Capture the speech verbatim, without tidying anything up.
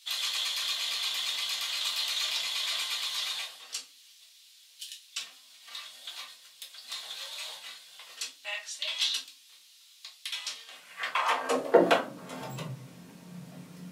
Backstitch.